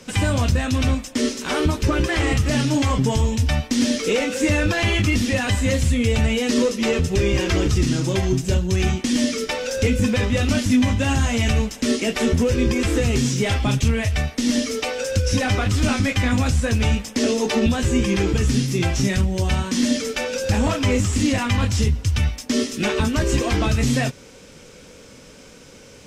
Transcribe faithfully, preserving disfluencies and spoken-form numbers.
University Chenwa. I want to see how much it. Now I'm not sure about the step.